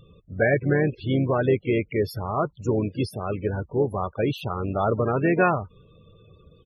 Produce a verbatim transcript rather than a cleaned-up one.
Bat main theme والے cake کے ساتھ جو ان کی سالگرہ کو واقعی شاندار بنا دے گا۔